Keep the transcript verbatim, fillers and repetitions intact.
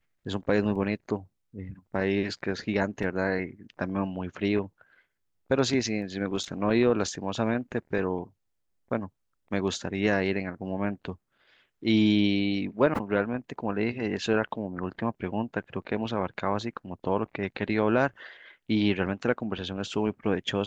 Es un país muy bonito, eh, un país que es gigante, ¿verdad? Y también muy frío. Pero sí, sí, sí me gusta. No he ido lastimosamente, pero bueno, me gustaría ir en algún momento. Y bueno, realmente como le dije, eso era como mi última pregunta. Creo que hemos abarcado así como todo lo que he querido hablar y realmente la conversación estuvo muy provechosa.